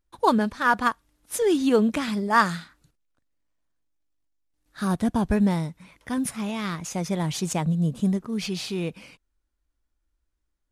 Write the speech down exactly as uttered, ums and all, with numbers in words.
我们帕帕最勇敢啦。好的，宝贝们，刚才呀，小雪老师讲给你听的故事是